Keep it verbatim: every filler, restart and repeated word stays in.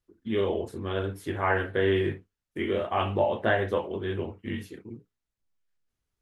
有什么其他人被这个安保带走这种剧情。